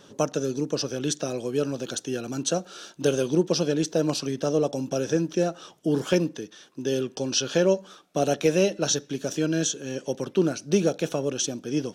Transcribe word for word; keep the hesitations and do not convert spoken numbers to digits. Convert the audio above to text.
parte del Grupo Socialista al Gobierno de Castilla-La Mancha. Desde el Grupo Socialista hemos solicitado la comparecencia urgente del consejero para que dé las explicaciones eh, oportunas, diga qué favores se han pedido,